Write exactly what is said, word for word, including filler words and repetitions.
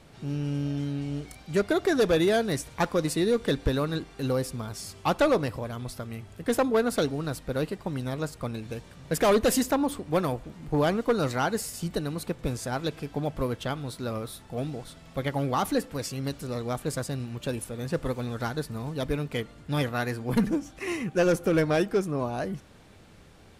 Mm, yo creo que deberían... Aqua dice, yo digo que el pelón el, lo es más. Hasta lo mejoramos también. Es que están buenas algunas, pero hay que combinarlas con el deck. Es que ahorita sí estamos... Bueno, jugando con los rares sí tenemos que pensarle que cómo aprovechamos los combos. Porque con waffles, pues sí metes los waffles, hacen mucha diferencia. Pero con los rares no. Ya vieron que no hay rares buenos. De los tolemaicos no hay.